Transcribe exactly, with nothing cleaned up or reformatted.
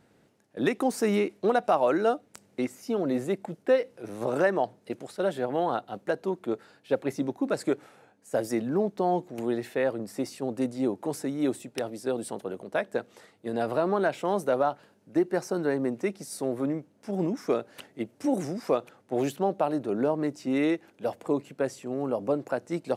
Les conseillers ont la parole. Et si on les écoutait vraiment? Et pour cela, j'ai vraiment un, un plateau que j'apprécie beaucoup parce que ça faisait longtemps que vous voulez faire une session dédiée aux conseillers et aux superviseurs du centre de contact. Et on a vraiment la chance d'avoir des personnes de la M N T qui sont venues pour nous et pour vous, pour justement parler de leur métier, leurs préoccupations, leurs bonnes pratiques, leurs